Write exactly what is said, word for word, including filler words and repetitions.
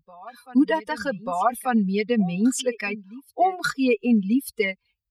hoe dat 'n gebaar van medemenslikheid, omgee en liefde